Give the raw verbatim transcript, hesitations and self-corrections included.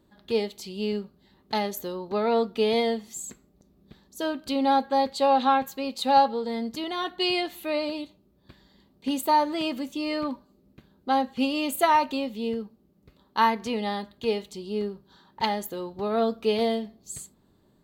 give to you as the world gives. So do not let your hearts be troubled, and do not be afraid. Peace I leave with you, my peace I give you. I do not give to you as the world gives.